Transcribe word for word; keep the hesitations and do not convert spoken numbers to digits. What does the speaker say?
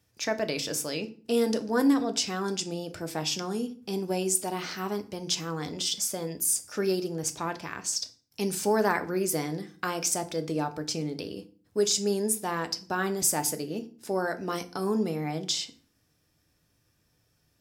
trepidatiously, and one that will challenge me professionally in ways that I haven't been challenged since creating this podcast. And for that reason, I accepted the opportunity, which means that by necessity, for my own marriage,